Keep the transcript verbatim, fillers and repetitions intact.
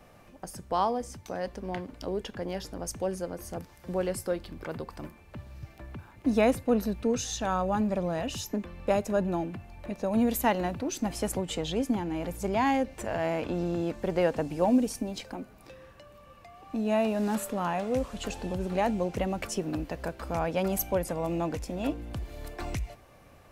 осыпалась, поэтому лучше, конечно, воспользоваться более стойким продуктом. Я использую тушь Wonderlash пять в одном. Это универсальная тушь на все случаи жизни, она и разделяет, и придает объем ресничкам. Я ее наслаиваю, хочу, чтобы взгляд был прям активным, так как я не использовала много теней.